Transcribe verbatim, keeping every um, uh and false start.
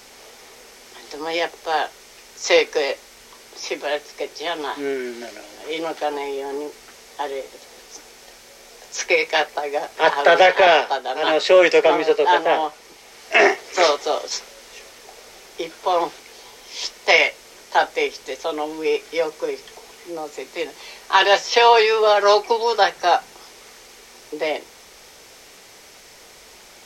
でもやっぱ聖句へ縛りつけちゃな、うん、なるほど。射抜かないようにあれつけ方があっただか、あの醤油とか味噌とかさ、そうそう一本して立てしてその上よく乗せて、あれ醤油は六分だかで